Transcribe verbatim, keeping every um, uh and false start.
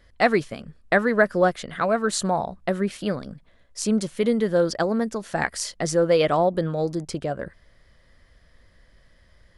Everything, every recollection, however small, every feeling, seemed to fit into those elemental facts as though they had all been molded together.